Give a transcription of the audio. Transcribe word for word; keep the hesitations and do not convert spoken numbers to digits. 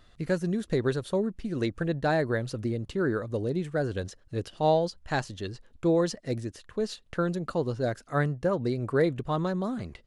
because the newspapers have so repeatedly printed diagrams of the interior of the lady's residence that its halls, passages, doors, exits, twists, turns, and cul-de-sacs are indelibly engraved upon my mind.